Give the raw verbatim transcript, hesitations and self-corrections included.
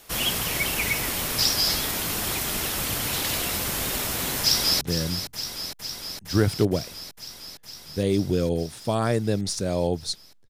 then drift away. They will find themselves